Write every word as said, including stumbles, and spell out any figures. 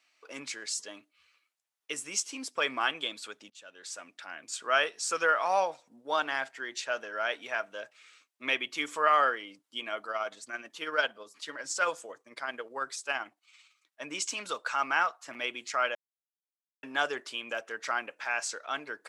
interesting is these teams play mind games with each other sometimes, right? So they're all one after each other, right? You have the maybe two Ferrari, you know, garages, and then the two Red Bulls, and, two, and so forth, and kind of works down. And these teams will come out to maybe try to another team that they're trying to pass or undercut.